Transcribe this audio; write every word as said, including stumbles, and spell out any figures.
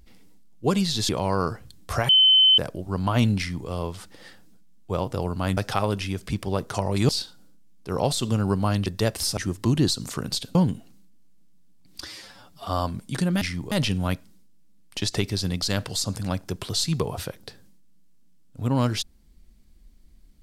What is our practice that will remind you of, well, they'll remind the psychology of people like Carl Jung. They're also going to remind the depths of Buddhism, for instance. Um, you can imagine, imagine, like, just take as an example something like the placebo effect. We don't understand.